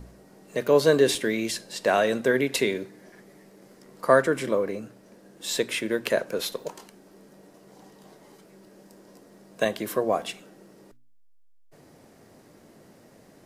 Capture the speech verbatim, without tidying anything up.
Nichols Industries Stallion thirty-two, cartridge loading, six shooter cat pistol. Thank you for watching.